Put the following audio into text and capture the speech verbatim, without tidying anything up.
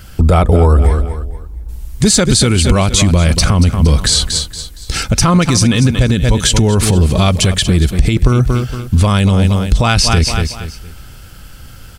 This episode is brought to you by Atomic Books. Atomic is an independent bookstore full of objects made of paper, vinyl, plastic,